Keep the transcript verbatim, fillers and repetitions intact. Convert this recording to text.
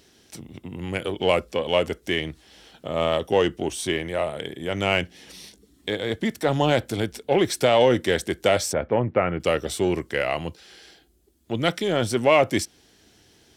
me laitto, laitettiin ää, koipussiin ja, ja näin. Ja, ja pitkään mä ajattelin, että oliko tämä oikeasti tässä, että on tämä nyt aika surkeaa, mutta mut näköjään se vaatisi